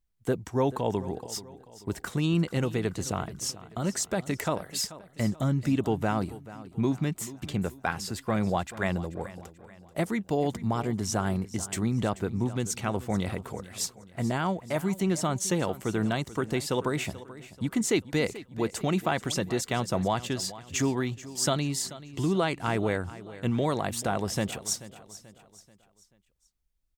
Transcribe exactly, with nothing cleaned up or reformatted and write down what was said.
that broke all the rules. With clean, innovative designs, unexpected colors, and unbeatable value, Movement became the fastest-growing watch brand in the world. Every bold, modern design is dreamed up at Movement's California headquarters. And now, everything is on sale for their ninth birthday celebration. You can save big with twenty-five percent discounts on watches, jewelry, sunnies, blue light eyewear, and more lifestyle essentials.